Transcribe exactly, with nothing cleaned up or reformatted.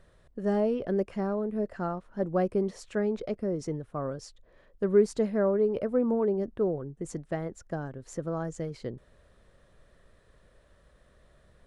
They and the cow and her calf had wakened strange echoes in the forest, the rooster heralding every morning at dawn this advance guard of civilization.